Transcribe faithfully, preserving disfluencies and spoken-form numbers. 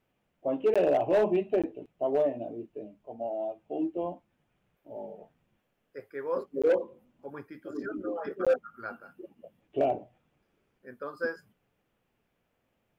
cualquiera de las dos, ¿viste? Está buena, ¿viste? Como adjunto o... Es que vos, vos como institución, no hay para esa plata. Claro. Entonces,